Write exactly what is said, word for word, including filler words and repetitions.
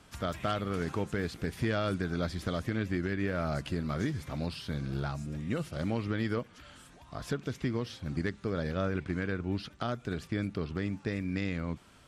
Esta tarde de COPE especial desde las instalaciones de Iberia aquí en Madrid. Estamos en La Muñoza. Hemos venido a ser testigos en directo de la llegada del primer Airbus A trescientos veinte Neo.